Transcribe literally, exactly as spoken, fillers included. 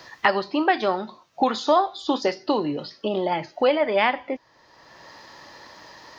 Agustín Bayón cursó sus estudios en la Escuela de Artes